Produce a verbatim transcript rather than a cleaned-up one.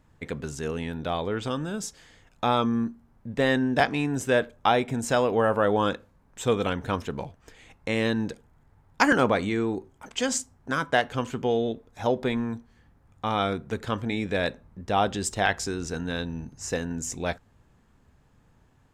make a bazillion dollars on this, um, then that means that I can sell it wherever I want so that I'm comfortable. And I don't know about you, I'm just not that comfortable helping uh, the company that dodges taxes and then sends lec-